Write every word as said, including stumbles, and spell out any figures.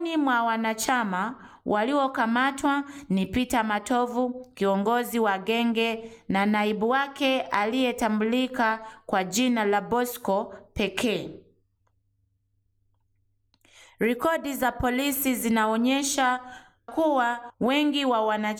Ni mwa wanachama waliokamatwa ni Peter Matovu, kiongozi wa genge, na naibu wake aliyetambulika kwa jina la Bosco pekee. Rekodi za polisi zinaonyesha kuwa wengi wa wanachama